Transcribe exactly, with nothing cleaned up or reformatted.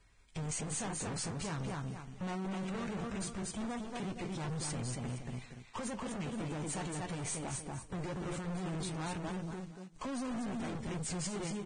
È insensato, lo sappiamo, ma è una migliore prospettiva che ripetiamo sempre. Cosa permette di alzare la testa o di approfondire lo sguardo? Cosa aiuta a impreziosire